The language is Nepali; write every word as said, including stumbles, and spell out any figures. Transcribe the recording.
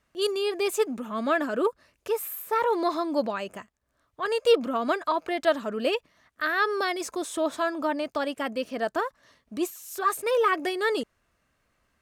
यी निर्देशित भ्रमणहरू के साह्रो महँगो भएका अनि ती भ्रमण अपरेटरहरूले आम मानिसको शोषण गर्ने तरिका देखेर त विश्वास नै लाग्दैन नि।